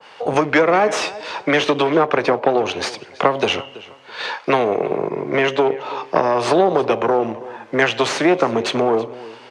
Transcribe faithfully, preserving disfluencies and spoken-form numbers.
выбирать между двумя противоположностями, правда же? Ну, между э, злом и добром, между светом и тьмой.